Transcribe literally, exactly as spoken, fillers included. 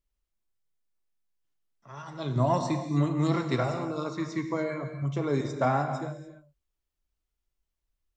Ah, ándale, no, sí, muy, muy retirado, ¿verdad? Sí, sí fue mucha la distancia.